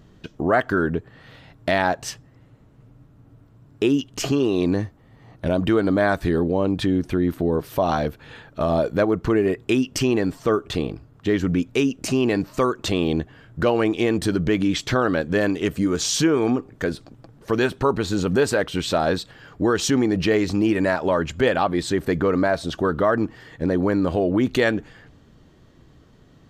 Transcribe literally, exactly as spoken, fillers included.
record at eighteen, and I'm doing the math here, one, two, three, four, five. Uh, that would put it at eighteen and thirteen. Jays would be eighteen and thirteen going into the Big East tournament. Then if you assume, because for this purposes of this exercise, we're assuming the Jays need an at-large bid. Obviously, if they go to Madison Square Garden and they win the whole weekend,